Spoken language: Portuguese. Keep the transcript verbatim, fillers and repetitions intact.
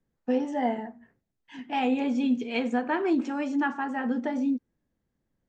Pois é. É, e a gente, exatamente, hoje na fase adulta a gente